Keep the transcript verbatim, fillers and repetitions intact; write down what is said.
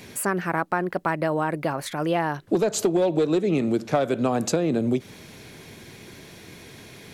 Pesan harapan kepada warga Australia. Well, that's the world we're living in with COVID nineteen and we